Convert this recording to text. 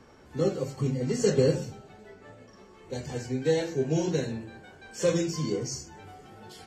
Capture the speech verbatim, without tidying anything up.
not of Queen Elizabeth, that has been there for more than seventy years,